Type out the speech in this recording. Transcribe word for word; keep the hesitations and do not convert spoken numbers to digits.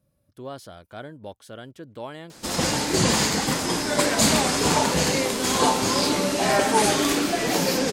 तूं आसा कारण बॉक्सरांच्या दोळ्यांक